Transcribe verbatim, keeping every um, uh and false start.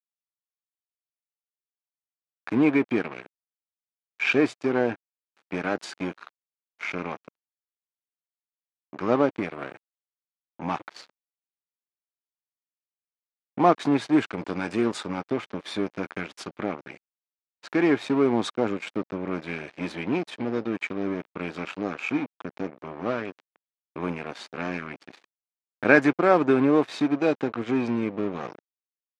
Книга первая. Шестеро пиратских широтов. Глава первая. Макс. Макс не слишком-то надеялся на то, что все это окажется правдой. Скорее всего, ему скажут что-то вроде «Извините, молодой человек, произошла ошибка, так бывает, вы не расстраивайтесь». Ради правды у него всегда так в жизни и бывало.